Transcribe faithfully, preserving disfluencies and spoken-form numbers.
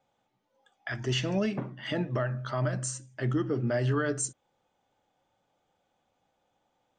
Additionally, Hindburn comets, a group of majorettes,